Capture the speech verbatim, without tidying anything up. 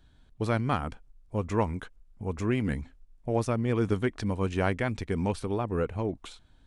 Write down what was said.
Was I mad, or drunk, or dreaming, or was I merely the victim of a gigantic and most elaborate hoax?